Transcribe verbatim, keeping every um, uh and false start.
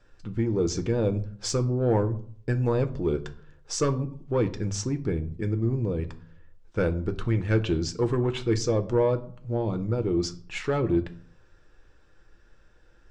The villas again, some warm and lamplit, some white and sleeping in the moonlight. Then between hedges, over which they saw broad wan meadows shrouded.